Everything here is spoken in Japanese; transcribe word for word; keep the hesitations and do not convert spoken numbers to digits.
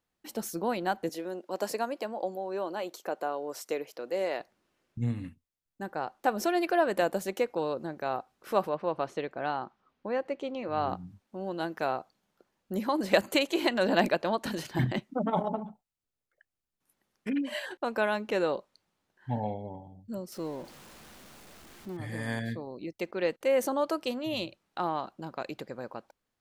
人すごいなって自分私が見ても思うような生き方をしてる人で、うん。なんか多分それに比べて私結構なんかふわふわふわふわしてるから、親的にはうん。もうなんか日本じゃやっていけへんのじゃないかって思ったんじゃない？分からんけど。ああ。そうそう。まへあでもえ。そう言ってくれて、その時に、ああ、なんか言っとけばよかった